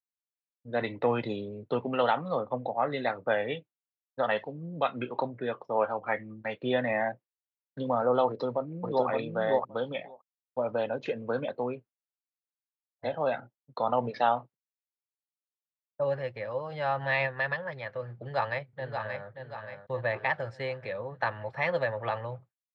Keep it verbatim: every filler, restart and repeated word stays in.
Gia đình tôi thì tôi cũng lâu lắm rồi không có liên lạc về ấy. Dạo này cũng bận bịu công việc rồi học hành này kia nè. Nhưng mà lâu lâu thì tôi vẫn Thì tôi gọi vẫn về gọi với mẹ, gọi về nói chuyện với mẹ tôi. Thế thôi ạ. Còn ông thì sao? tôi thì kiểu do may may mắn là nhà tôi cũng gần ấy nên là tôi về khá thường xuyên, kiểu tầm một tháng tôi về một lần luôn.